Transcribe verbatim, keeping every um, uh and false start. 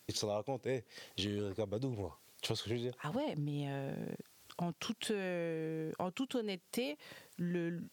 Il se la raconte, hey, j'ai eu Erykah Badu, moi. Tu vois ce que je veux dire? Ah ouais, mais euh, en, toute, euh, en toute honnêteté, le,